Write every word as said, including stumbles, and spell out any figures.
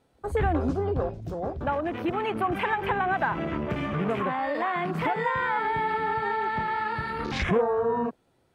사실은 입을 일이 없어. 나 오늘 기분이 좀 찰랑찰랑하다. 찰랑찰랑.